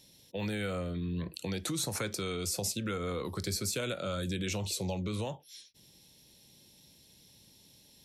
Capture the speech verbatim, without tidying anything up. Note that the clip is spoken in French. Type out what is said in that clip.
On est, euh, on est tous en fait euh, sensibles euh, au côté social, à aider les gens qui sont dans le besoin.